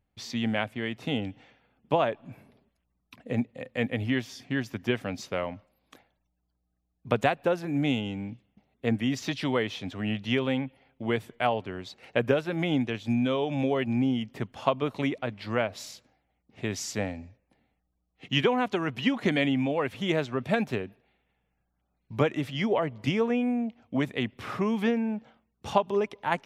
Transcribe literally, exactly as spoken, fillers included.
You see in Matthew eighteen. But, and, and, and here's, here's the difference though. But that doesn't mean in these situations when you're dealing with elders, that doesn't mean there's no more need to publicly address his sin. You don't have to rebuke him anymore if he has repented. But if you are dealing with a proven public